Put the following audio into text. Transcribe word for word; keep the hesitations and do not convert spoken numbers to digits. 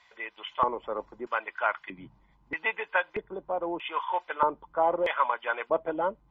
د دوستانو سره په دې باندې کار کوي. د دې د تطبیق لپاره اوس یو ښه پلان پکار دی، همه جانبه پلان